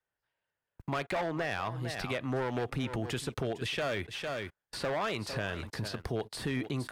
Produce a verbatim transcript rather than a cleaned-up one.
My goal now is to get more and more people to support the show, so I in turn can support two